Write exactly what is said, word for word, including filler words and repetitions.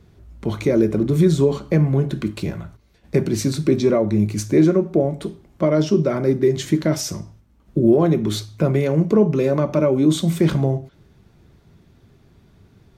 porque a letra do visor é muito pequena. É preciso pedir a alguém que esteja no ponto para ajudar na identificação. O ônibus também é um problema para Wilson Fermon.